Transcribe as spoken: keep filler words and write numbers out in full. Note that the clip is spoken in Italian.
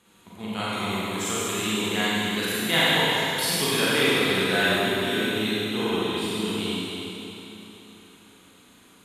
appunto anche con il professor Federico Bianchi di Castelbianco, psicoterapeuta sanitario cognitivo e direttore dell'Istituto di